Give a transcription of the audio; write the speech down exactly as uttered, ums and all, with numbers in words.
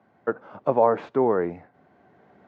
of our story.